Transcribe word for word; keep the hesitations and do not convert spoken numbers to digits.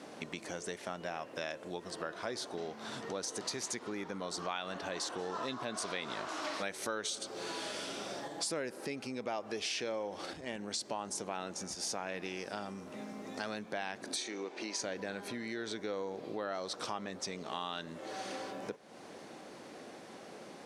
because they found out that Wilkinsburg High School was statistically the most violent high school in Pennsylvania. When I first started thinking about this show and response to violence in society, um, I went back to a piece I had done a few years ago where I was commenting on the